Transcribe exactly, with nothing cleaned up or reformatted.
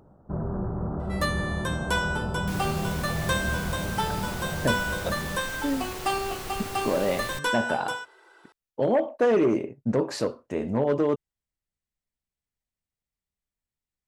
こうね、なんか思ったより読書って能動